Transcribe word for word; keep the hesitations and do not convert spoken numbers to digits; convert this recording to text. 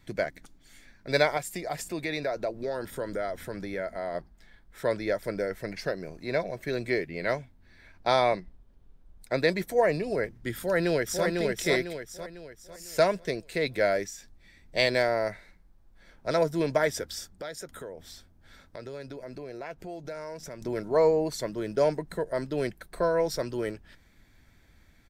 to back, and then I, I still I still getting that that warmth from the from the uh, uh, from the uh, from the from the treadmill. You know, I'm feeling good. You know, um, and then before I knew it, before I knew it, something kicked, something kicked, guys, and uh, and I was doing biceps, bicep curls. I'm doing do I'm doing lat pull downs. I'm doing rows. I'm doing dumbbell. I'm doing curls. I'm doing